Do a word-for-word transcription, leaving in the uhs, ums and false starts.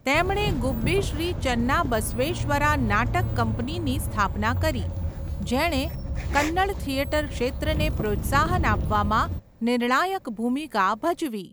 તેમણે ગુબ્બી શ્રી ચન્નાબસવેશ્વરા નાટક કંપનીની સ્થાપના કરી, જેણે કન્નડ થિયેટર ક્ષેત્રને પ્રોત્સાહન આપવામાં નિર્ણાયક ભૂમિકા ભજવી.